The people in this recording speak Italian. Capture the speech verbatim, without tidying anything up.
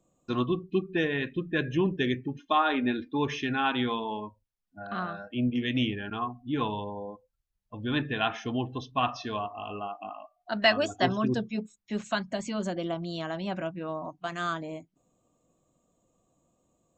Sono tut- tutte, tutte aggiunte che tu fai nel tuo scenario Ah, eh, in divenire, no? Io ovviamente lascio molto spazio a- alla, a- vabbè, alla questa è molto costruzione. più, più fantasiosa della mia, la mia è proprio banale.